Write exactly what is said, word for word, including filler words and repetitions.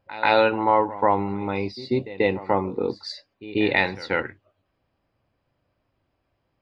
"I learn more from my seat than from books," he answered.